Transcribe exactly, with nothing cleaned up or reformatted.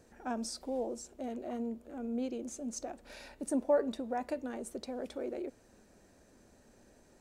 um, schools and, and um, meetings and stuff. It's important to recognize the territory that you're